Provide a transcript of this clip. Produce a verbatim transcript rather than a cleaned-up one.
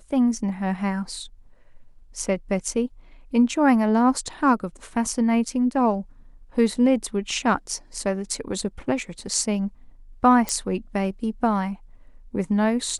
things in her house," said Betty, enjoying a last hug of the fascinating doll, whose lids would shut so that it was a pleasure to sing "Bye, sweet baby, bye," with no